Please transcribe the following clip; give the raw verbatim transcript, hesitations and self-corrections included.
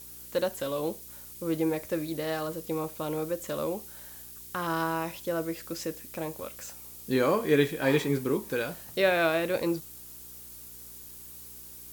teda celou. Uvidím, jak to vyjde, ale zatím mám v plánu obět celou. A chtěla bych zkusit Crankworks. Jo? Jedeš, a jedeš Innsbruck teda? Jo, jo, jedu Innsbruck.